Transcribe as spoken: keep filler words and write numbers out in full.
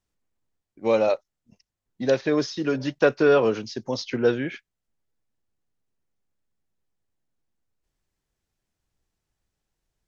Voilà. Il a fait aussi Le Dictateur, je ne sais point si tu l'as vu.